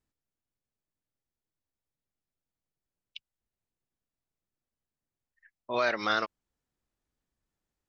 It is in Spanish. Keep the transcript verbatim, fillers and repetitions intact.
Oh, hermano,